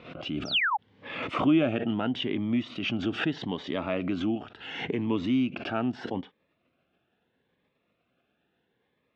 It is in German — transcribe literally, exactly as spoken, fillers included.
tiefer. Früher hätten manche im mystischen Sufismus ihr Heil gesucht, in Musik, Tanz und